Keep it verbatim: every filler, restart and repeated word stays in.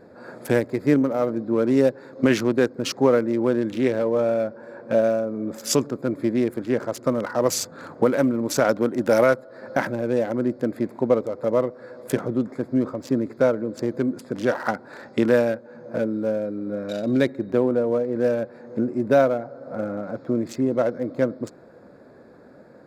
في كثير من الأراضي الدولية، مجهودات مشكورة لولي الجهة والسلطة التنفيذية في الجهة، خاصة الحرس والأمن المساعد والإدارات. احنا هذه عملية تنفيذ كبرى تعتبر في حدود ثلاثمئة وخمسين هكتار، اليوم سيتم استرجاعها إلى أملاك الدولة وإلى الإدارة التونسية بعد أن كانت